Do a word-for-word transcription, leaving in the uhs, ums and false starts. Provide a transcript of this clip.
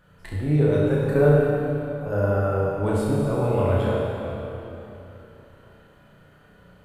كبير أتذكر آه ويل سميث أول مرة جاء.